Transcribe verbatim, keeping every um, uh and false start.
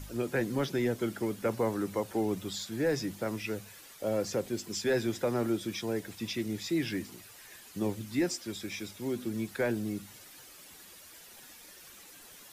Ну, Тань, можно я только вот добавлю по поводу связей? Там же, соответственно, связи устанавливаются у человека в течение всей жизни. Но в детстве существует уникальный